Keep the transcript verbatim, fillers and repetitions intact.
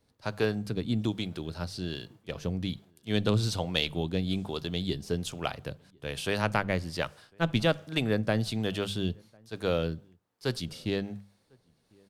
它跟这个印度病毒它是表兄弟，因为都是从美国跟英国这边衍生出来的，对，所以它大概是这样。那比较令人担心的就是这个这几天